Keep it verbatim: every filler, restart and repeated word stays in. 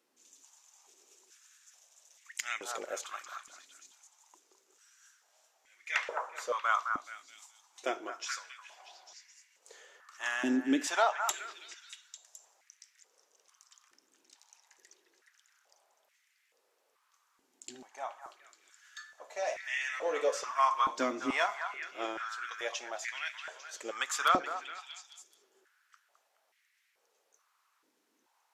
I'm just going to estimate that. There we go. So about that much salt. And mix it up. There we go. Okay, I've already got some artwork done here. Uh, it's already got the etching mask on it. Just going to mix it up.